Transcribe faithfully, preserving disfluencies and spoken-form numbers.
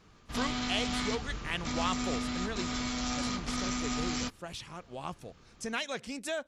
Fruit, eggs, yogurt, and waffles. And really, doesn't start the day with a fresh hot waffle. Tonight, La Quinta,